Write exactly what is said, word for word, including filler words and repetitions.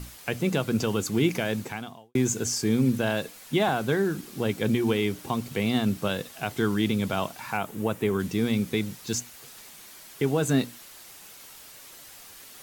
I think up until this week, I'd kind of always assumed that, yeah, they're like a new wave punk band, but after reading about how what they were doing, they just, it wasn't,